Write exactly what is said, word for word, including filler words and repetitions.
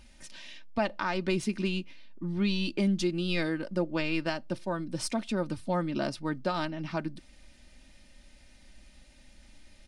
But I basically re-engineered the way that the form, the structure of the formulas were done and how to do